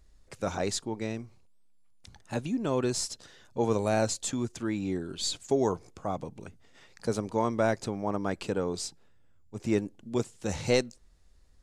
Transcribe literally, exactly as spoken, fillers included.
the high school game. Have you noticed over the last two or three years, four probably, because I'm going back to one of my kiddos with the with the head